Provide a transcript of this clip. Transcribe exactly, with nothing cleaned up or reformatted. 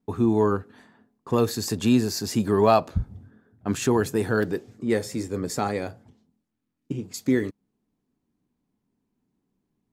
who were closest to Jesus as he grew up, I'm sure as they heard that, yes, he's the Messiah, he experienced